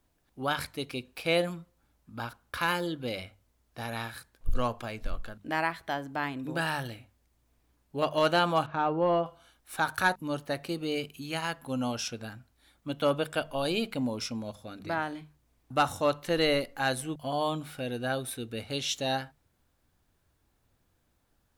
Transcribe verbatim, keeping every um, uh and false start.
وقتی که کرم به قلب درخت را پیدا کرد، درخت از بین بود. بله. و آدم و حوا فقط مرتکب یک گناه شدن مطابق آیه که ما شما خواندیم. بله. به خاطر از او آن فردوس و بهشت